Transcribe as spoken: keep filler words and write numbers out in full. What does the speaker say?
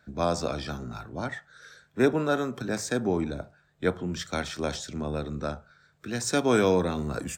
bazı ajanlar var ve bunların plaseboyla yapılmış karşılaştırmalarında plaseboya oranla